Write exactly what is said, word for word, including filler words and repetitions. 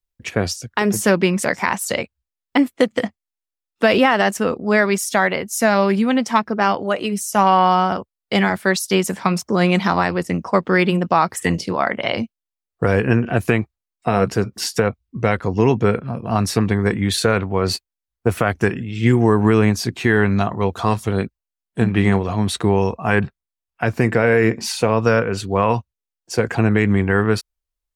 Sarcastic. I'm so being sarcastic. But yeah, that's what, where we started. So you want to talk about what you saw in our first days of homeschooling and how I was incorporating the box into our day. Right. And I think uh, to step back a little bit on something that you said was the fact that you were really insecure and not real confident in being able to homeschool. I I think I saw that as well. So it kind of made me nervous.